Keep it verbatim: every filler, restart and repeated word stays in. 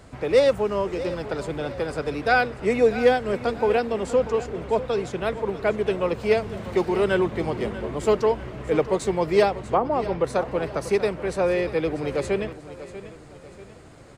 teléfono, que tiene una instalación de la antena satelital, y ellos hoy día nos están cobrando a nosotros un costo adicional por un cambio de tecnología que ocurrió en el último tiempo. Nosotros en los próximos días vamos a conversar con estas siete empresas de telecomunicaciones